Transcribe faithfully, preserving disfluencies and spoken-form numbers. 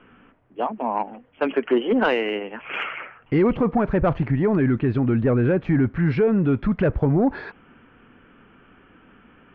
Bien, ben, ça me fait plaisir et... Et autre point très particulier, on a eu l'occasion de le dire déjà, tu es le plus jeune de toute la promo.